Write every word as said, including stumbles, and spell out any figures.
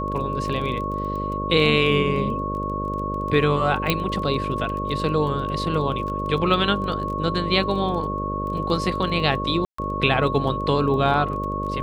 por donde se le mire. Eh, pero hay mucho para disfrutar y eso es lo, eso es lo bonito. Yo por lo menos no, no tendría como un consejo negativo. Claro, como en todo lugar, siempre